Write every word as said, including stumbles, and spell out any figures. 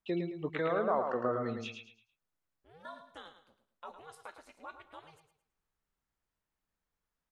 que, do que o normal, provavelmente. Não tanto. Algumas partes, assim, o abdômen.